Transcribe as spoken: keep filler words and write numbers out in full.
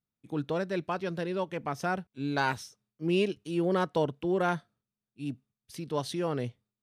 agricultores del patio han tenido que pasar las mil y una torturas y situaciones